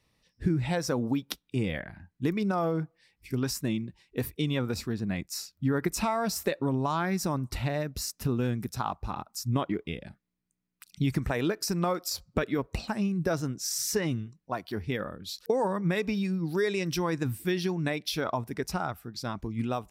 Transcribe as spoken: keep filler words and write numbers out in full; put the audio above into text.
who has a weak ear. Let me know, if you're listening, if any of this resonates. You're a guitarist that relies on tabs to learn guitar parts, not your ear. You can play licks and notes, but your playing doesn't sing like your heroes. Or maybe you really enjoy the visual nature of the guitar. For example, you love